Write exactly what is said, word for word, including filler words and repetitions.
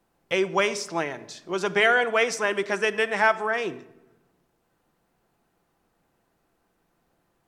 a wasteland. It was a barren wasteland because they didn't have rain.